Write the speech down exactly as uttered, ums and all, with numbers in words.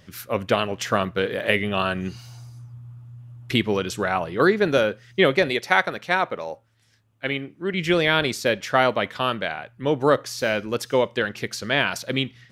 of Donald Trump egging on people at his rally, or even the, you know, again, the attack on the Capitol. I mean, Rudy Giuliani said trial by combat. Mo Brooks said, let's go up there and kick some ass. I mean,